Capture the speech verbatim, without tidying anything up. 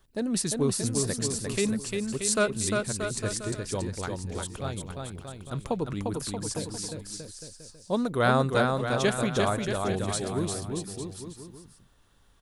Then Missus Wilson's next of kin would certainly have tested John Blackmore's claim, and probably with success. On the ground, Geoffrey died before Missus Wilson.